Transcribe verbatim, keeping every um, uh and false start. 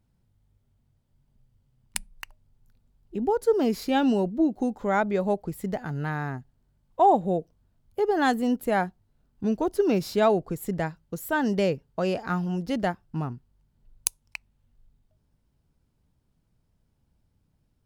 Ibotum ehia me obuku krabia ho kwesida ana. Oho, ebe na zintia, munkotum ehia wo kwesida osande oye ahomjeda mam.